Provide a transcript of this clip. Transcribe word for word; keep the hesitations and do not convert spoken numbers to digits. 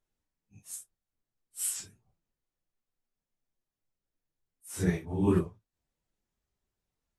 seguro,